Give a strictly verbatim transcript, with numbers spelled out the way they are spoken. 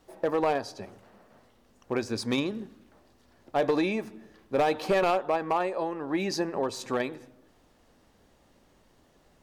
everlasting. What does this mean? I believe that I cannot, by my own reason or strength,